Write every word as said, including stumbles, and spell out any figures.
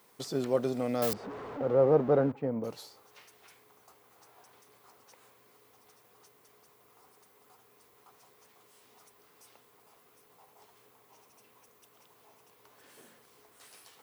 This is what is known as reverberant chambers.